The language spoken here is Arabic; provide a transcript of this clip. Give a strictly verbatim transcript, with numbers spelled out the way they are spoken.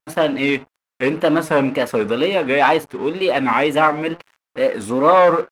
مثلًا إيه، أنت مثلًا كصيدلية جاي عايز تقول لي أنا عايز أعمل آآ زرار